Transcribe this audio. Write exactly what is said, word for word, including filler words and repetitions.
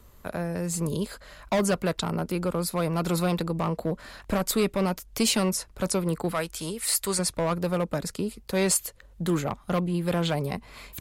z nich od zaplecza nad jego rozwojem, nad rozwojem tego banku pracuje ponad tysiąc pracowników I T w stu zespołach deweloperskich. To jest dużo, robi wrażenie.